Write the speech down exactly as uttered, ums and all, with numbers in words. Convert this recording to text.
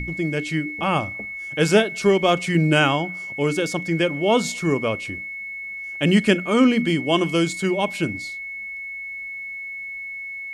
something that you are. Is that true about you now, or is that something that was true about you? And you can only be one of those two options.